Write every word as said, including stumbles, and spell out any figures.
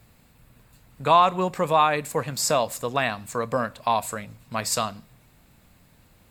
God will provide for himself the lamb for a burnt offering, my son.